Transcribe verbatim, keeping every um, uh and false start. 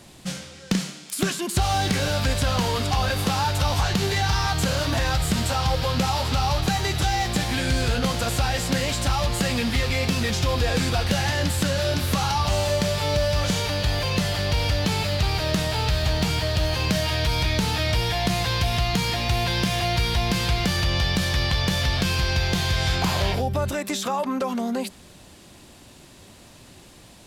Zwischen Zollgewitter und Euphrat Rauch halten wir Atem, Herzen taub und auch laut. Wenn die Drähte glühen und das Eis nicht taut, singen wir gegen den Sturm, der über Grenzen fauscht. Europa dreht die Schrauben doch noch nicht.